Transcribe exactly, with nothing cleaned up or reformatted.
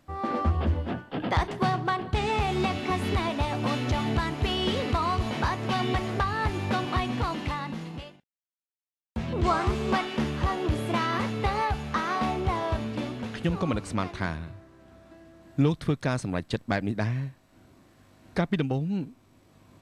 ta thua ban tê lek khát này để ôn trong ban bí mong ta thua mất ban không ai không khanวันมันพังสระเติบ I love you ខ្ញុំក៏មិននឹកស្មានថាលោកធ្វើការសម្រេចចិត្តបែបនេះដែរកាលពីដំបូង